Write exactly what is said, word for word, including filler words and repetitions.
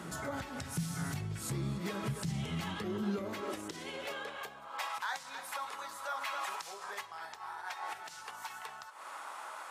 Savior, oh Lord, I need some wisdom to open my eyes.